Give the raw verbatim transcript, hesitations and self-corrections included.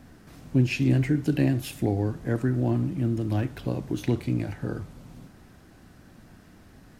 When she entered the dance floor, everyone in the nightclub was looking at her.